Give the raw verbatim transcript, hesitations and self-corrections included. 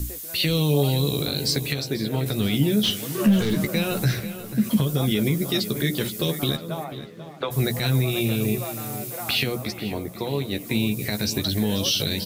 πιο σε ποιο αστερισμό ήταν ο ήλιος, θεωρητικά, όταν γεννήθηκες, το οποίο και αυτό πλέον το έχουν κάνει πιο επιστημονικό, γιατί κάθε αστερισμός